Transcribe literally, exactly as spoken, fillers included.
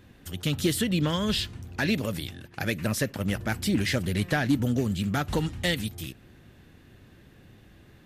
Africain qui est ce dimanche à Libreville, avec dans cette première partie le chef de l'État Ali Bongo Ondimba comme invité.